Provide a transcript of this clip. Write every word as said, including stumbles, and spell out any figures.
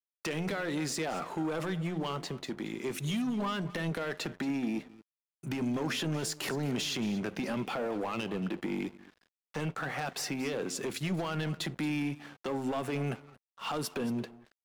Dengar is, yeah, whoever you want him to be. If you want Dengar to be the emotionless killing machine that the Empire wanted him to be, then perhaps he is. If you want him to be the loving husband